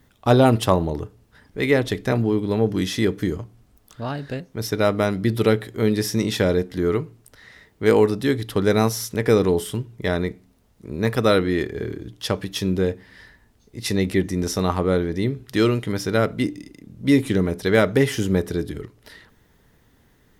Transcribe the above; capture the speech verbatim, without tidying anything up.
alarm çalmalı. Ve gerçekten bu uygulama bu işi yapıyor. Vay be. Mesela ben bir durak öncesini işaretliyorum. Ve orada diyor ki tolerans ne kadar olsun? Yani ne kadar bir çap içinde içine girdiğinde sana haber vereyim. Diyorum ki mesela bir, bir kilometre veya beş yüz metre diyorum.